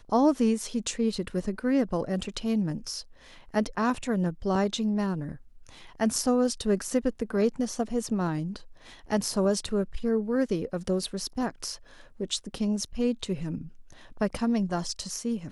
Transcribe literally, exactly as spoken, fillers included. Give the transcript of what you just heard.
All these he treated with agreeable entertainments, and after an obliging manner, and so as to exhibit the greatness of his mind, and so as to appear worthy of those respects which the kings paid to him, by coming thus to see him.